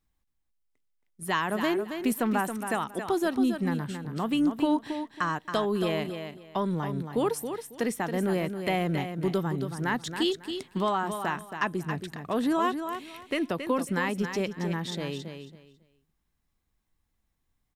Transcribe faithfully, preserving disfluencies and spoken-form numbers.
Zároveň by som vás chcela upozorniť na našu novinku a to je online kurz, ktorý sa venuje téme budovaniu značky. Volá sa Aby značka ožila. Tento kurz nájdete na našej